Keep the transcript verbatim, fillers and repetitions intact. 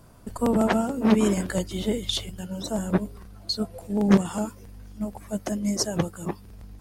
ko baba birengagije inshingano zabo zo kubaha no gufata neza abagabo